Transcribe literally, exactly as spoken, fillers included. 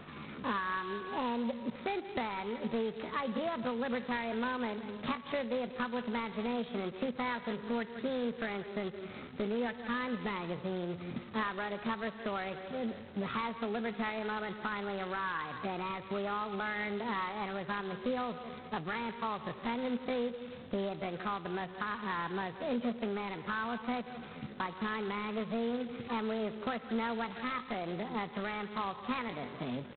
Um, and since then, the idea of the libertarian moment captured the public imagination. In two thousand fourteen, for instance, the New York Times Magazine uh, wrote a cover story, "Has the libertarian moment finally arrived?" And as we all learned, uh, and it was on the heels of Rand Paul's ascendancy, he had been called the most, uh, most interesting man in politics by Time Magazine, and we, of course, know what happened uh, to Rand Paul's candidacy.